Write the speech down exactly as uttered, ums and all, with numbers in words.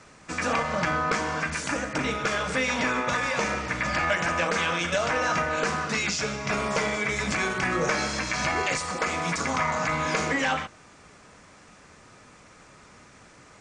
C'est merveilleux, la dernière idole des jeunes devenus vieux. Est-ce qu'on évitera la